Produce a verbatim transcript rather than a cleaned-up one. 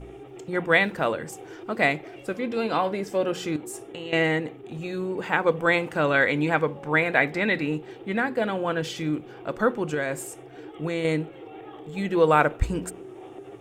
Your brand colors. Okay, so if you're doing all these photo shoots and you have a brand color and you have a brand identity, you're not going to want to shoot a purple dress when you do a lot of pinks